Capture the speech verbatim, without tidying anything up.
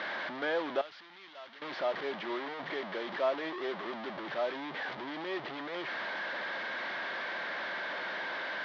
મેં ઉદાસીની લાગણી સાથે જોયું કે ગઈકાલે એ વૃદ્ધ ભિખારી ધીમે ધીમે